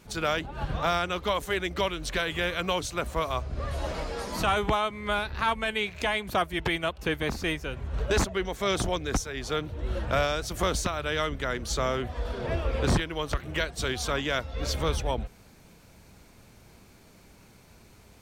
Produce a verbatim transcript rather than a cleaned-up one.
today, and I've got a feeling Godden's going to get a nice left footer. So um, uh, how many games have you been up to this season? This will be my first one this season. Uh, it's the first Saturday home game, so it's the only ones I can get to, so yeah, it's the first one.